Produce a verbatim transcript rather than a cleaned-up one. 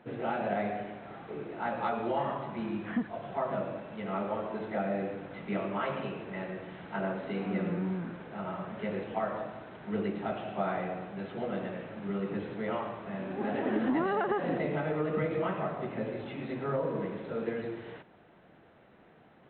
This guy that I, I, I want to be a part of, you know, I want this guy to be on my team, and, and I'm seeing him uh, get his heart really touched by this woman, and it really pisses me off. And, and, it, and at the same time, it really breaks my heart because he's choosing her over me. So there's